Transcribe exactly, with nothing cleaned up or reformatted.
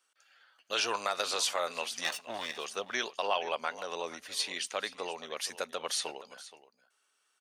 Les jornades es faran els dies u i dos d'abril a l'Aula Magna de l'Edifici Històric de la Universitat de Barcelona.